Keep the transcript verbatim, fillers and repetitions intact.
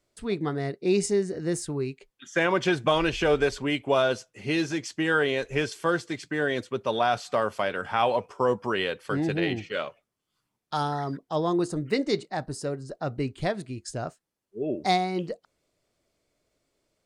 This week, my man, aces this week. Sandwich's bonus show this week was his experience, his first experience with The Last Starfighter. How appropriate for mm-hmm. today's show. Um, along with some vintage episodes of Big Kev's Geek stuff. Ooh. And